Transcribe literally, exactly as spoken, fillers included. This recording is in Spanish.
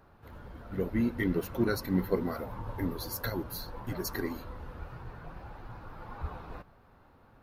Lo vi en los curas que me formaron, en los scouts, y les creí.